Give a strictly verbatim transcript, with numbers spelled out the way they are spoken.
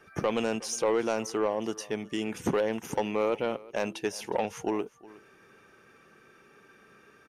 Prominent storylines surrounded him being framed for murder and his wrongful